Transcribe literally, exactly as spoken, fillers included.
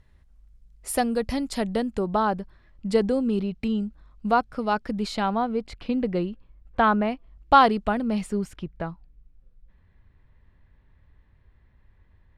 ਸੰਗਠਨ ਛੱਡਣ ਤੋਂ ਬਾਅਦ ਜਦੋਂ ਮੇਰੀ ਟੀਮ ਵੱਖ ਵੱਖ ਦਿਸ਼ਾਵਾਂ ਵਿੱਚ ਖਿੰਡ ਗਈ ਤਾਂ ਮੈਂ ਭਾਰੀਪਣ ਮਹਿਸੂਸ ਕੀਤਾ